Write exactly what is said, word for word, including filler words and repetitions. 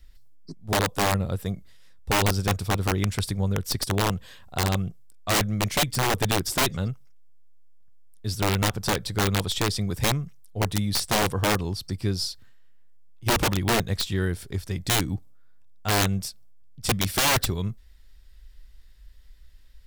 well up there, and I think Paul has identified a very interesting one there at six to one. Um, I'm intrigued to know what they do at Stateman. Is there an appetite to go novice chasing with him, or do you stay over hurdles, because he'll probably win it next year if, if they do? And to be fair to him,